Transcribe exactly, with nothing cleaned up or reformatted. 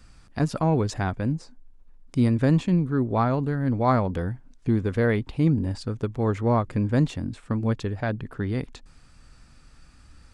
As always happens, the invention grew wilder and wilder through the very tameness of the bourgeois conventions from which it had to create.